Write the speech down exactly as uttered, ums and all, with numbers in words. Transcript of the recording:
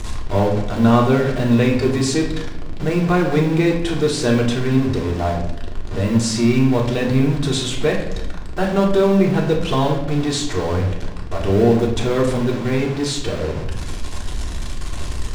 On another and later visit, made by Wingate to the cemetery in daylight, then seeing what led him to suspect that not only had the plant been destroyed, but all the turf on the grave disturbed.